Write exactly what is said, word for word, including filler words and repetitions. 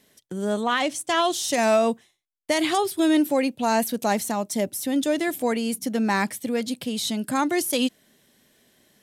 the lifestyle show that helps women forty plus with lifestyle tips to enjoy their forties to the max through education, conversation,